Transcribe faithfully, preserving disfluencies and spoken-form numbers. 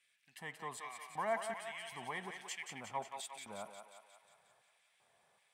and take those off. We're actually going to use the weight of the chicken to help us do that.